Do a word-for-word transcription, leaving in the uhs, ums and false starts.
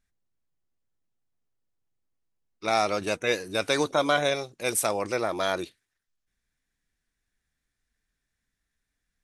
Claro, ya te, ya te gusta más el, el sabor de la Mari.